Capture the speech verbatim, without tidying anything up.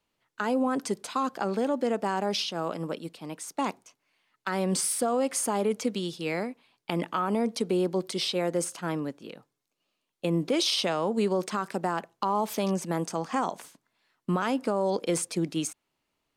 I want to talk a little bit about our show and what you can expect. I am so excited to be here and honored to be able to share this time with you. In this show, we will talk about all things mental health. My goal is to de-